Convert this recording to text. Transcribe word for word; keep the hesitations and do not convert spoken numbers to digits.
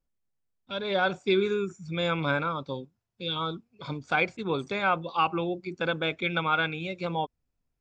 अरे यार सिविल्स में हम है ना, तो यहाँ हम साइट्स ही बोलते हैं। अब आप लोगों की तरह बैकएंड हमारा नहीं है कि हम